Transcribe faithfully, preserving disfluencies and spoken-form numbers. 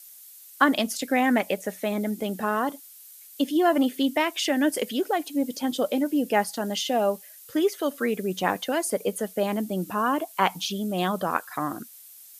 on Instagram at It's a Fandom Thing Pod. If you have any feedback, show notes, if you'd like to be a potential interview guest on the show, please feel free to reach out to us at It's a Fandom Thing Pod at gmail dot com.